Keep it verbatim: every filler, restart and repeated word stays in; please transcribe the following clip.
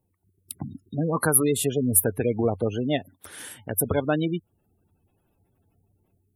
No i okazuje się, że niestety regulatorzy nie. Ja co prawda nie widzę